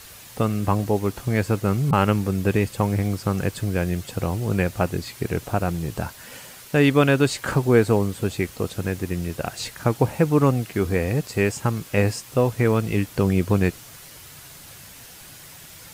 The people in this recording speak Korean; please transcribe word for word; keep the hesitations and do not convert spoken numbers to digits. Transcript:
어떤 방법을 통해서든 많은 분들이 정행선 애청자님처럼 은혜 받으시기를 바랍니다. 자, 이번에도 시카고에서 온 소식 또 전해드립니다. 시카고 헤브론 교회 제삼 에스더 회원 일동이 보내